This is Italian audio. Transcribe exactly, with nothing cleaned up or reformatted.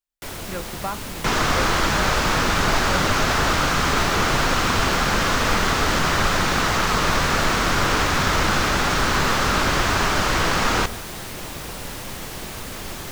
preoccupato di